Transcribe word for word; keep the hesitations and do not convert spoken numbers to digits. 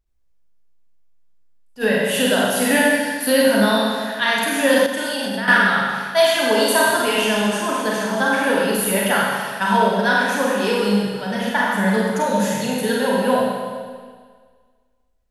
对，是的，其实所以可能，哎，就是争议很大嘛。但是我印象特别深，我硕士的时候，当时有一个学长，然后我们当时硕士也有英语课，但是大部分人都不重视，因为觉得没有用。